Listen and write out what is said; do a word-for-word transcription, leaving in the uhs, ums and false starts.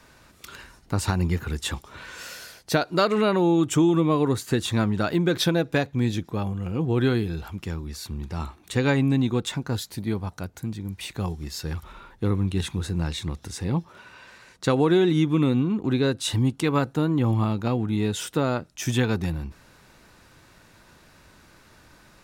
다 사는 게 그렇죠. 자, 나른한 오후 좋은 음악으로 스트레칭합니다. 임백천의 백뮤직과 오늘 월요일 함께하고 있습니다. 제가 있는 이곳 창가 스튜디오 바깥은 지금 비가 오고 있어요. 여러분 계신 곳의 날씨는 어떠세요? 자, 월요일 이 부는 우리가 재밌게 봤던 영화가 우리의 수다 주제가 되는